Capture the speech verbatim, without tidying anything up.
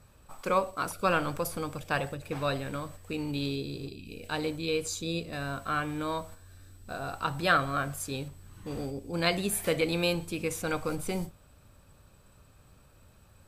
A scuola non possono portare quel che vogliono, quindi alle dieci eh, hanno, eh, abbiamo anzi u- una lista di alimenti che sono consentiti